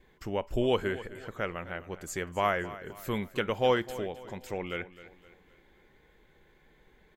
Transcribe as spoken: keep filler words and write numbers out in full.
prova på hur själva den här H T C Vive funkar. Du har ju två kontroller